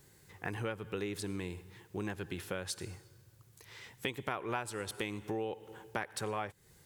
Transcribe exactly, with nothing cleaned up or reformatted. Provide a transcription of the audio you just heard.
and whoever believes in me will never be thirsty. Think about Lazarus being brought back to life.